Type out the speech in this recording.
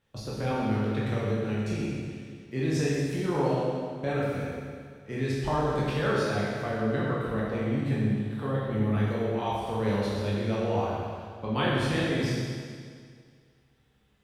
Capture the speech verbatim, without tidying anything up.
A family member to COVID nineteen. It is a funeral benefit. It is part of the CARES Act, if I remember correctly, and you can correct me when I go off the rails because I do that a lot. But my understanding is